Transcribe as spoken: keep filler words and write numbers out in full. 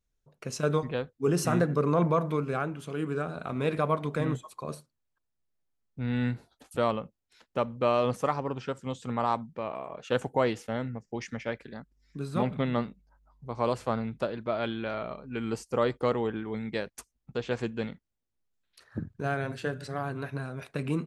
كاسادو. جاب. ولسه عندك مم. برنال برضو اللي عنده صليبي ده، اما يرجع برضو كانه مم. صفقه اصلا. مم. فعلا. طب آه، انا الصراحه برضو شايف نص الملعب آه، شايفه كويس، فاهم، ما فيهوش مشاكل يعني. بالظبط. ممكن ن... فخلاص فهننتقل بقى ل... للسترايكر والوينجات. انت شايف الدنيا؟ لا لا، انا شايف بصراحه ان احنا محتاجين